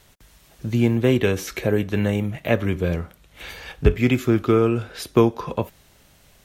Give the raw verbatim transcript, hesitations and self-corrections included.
The invaders carried the name everywhere. The beautiful girl spoke of